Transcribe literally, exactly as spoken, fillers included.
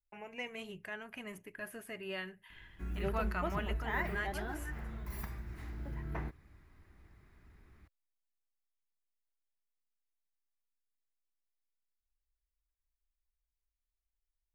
Guacamole mexicano, que en este caso serían el guacamole con los nachos.